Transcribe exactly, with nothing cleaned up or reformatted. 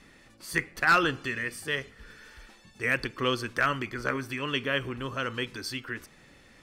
Sick talented, I say. They had to close it down because I was the only guy who knew how to make the secrets.